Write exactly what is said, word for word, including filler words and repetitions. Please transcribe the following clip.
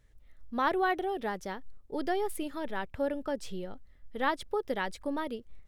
ମାରୱାଡ଼ର ରାଜା ଉଦୟ ସିଂହ ରାଠୋରଙ୍କ ଝିଅ, ରାଜପୁତ ରାଜକୁମାରୀ